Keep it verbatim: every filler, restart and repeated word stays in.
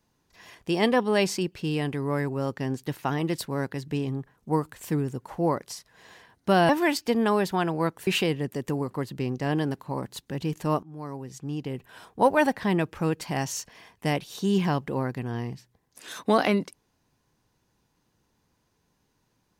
The N double A C P under Roy Wilkins defined its work as being work through the courts. But Everest didn't always want to work, appreciated that the work was being done in the courts, but he thought more was needed. What were the kind of protests that he helped organize? Well, and